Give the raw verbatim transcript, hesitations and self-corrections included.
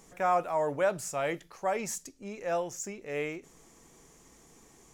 Check out our website, Christ E L C A